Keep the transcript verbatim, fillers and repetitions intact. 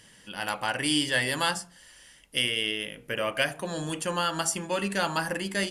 a la parrilla y demás. Eh, pero acá es como mucho más, más simbólica, más rica